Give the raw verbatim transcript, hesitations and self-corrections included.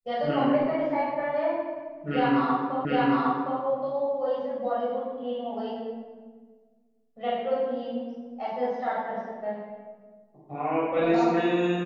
या तो हम्म। टॉपिक पे डिसाइड कर ले, या हम्म। आप कहो, या हम्म। आप कहो तो कोई से बॉलीवुड थीम हो गई, रेट्रो थीम, ऐसे स्टार्ट कर सकते हैं। हाँ अपन बताओ। इसमें